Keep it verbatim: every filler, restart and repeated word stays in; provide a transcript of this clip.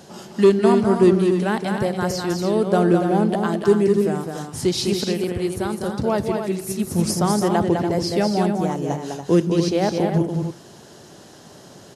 Le nombre de migrants internationaux dans le monde en deux mille vingt, ce chiffre représente trois virgule six pour cent de la population mondiale. Au Niger, au Burkina